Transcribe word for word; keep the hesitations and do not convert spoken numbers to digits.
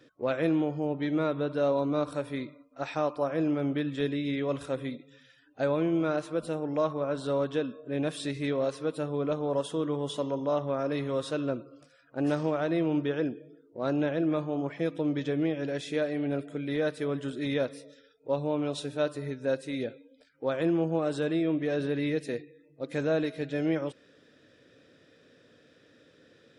وعلمه بما بدا وما خفي، أحاط علما بالجلي والخفي. أي ومما أثبته الله عز وجل لنفسه وأثبته له رسوله صلى الله عليه وسلم أنه عليم بعلم، وأن علمه محيط بجميع الأشياء من الكليات والجزئيات، وهو من صفاته الذاتية، وعلمه أزلي بأزليته، وكذلك جميع